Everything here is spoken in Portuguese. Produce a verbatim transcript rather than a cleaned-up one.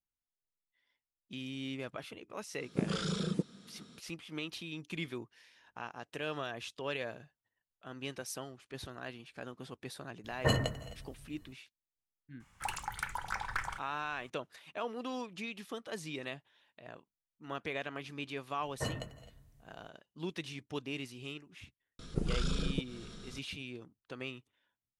E me apaixonei pela série, cara. É sim- simplesmente incrível. A, a trama, a história, a ambientação, os personagens, cada um com a sua personalidade, os conflitos. Hum. Ah, então. É um mundo de, de fantasia, né? É uma pegada mais medieval, assim. Ah, luta de poderes e reinos. E aí existe também.